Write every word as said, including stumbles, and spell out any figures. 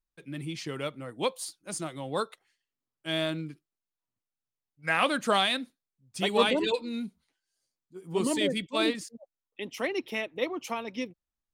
And then he showed up and they're like, whoops, that's not going to work. And now they're trying. T Y Like, Hilton, we'll see if he plays. In training camp, they were trying to give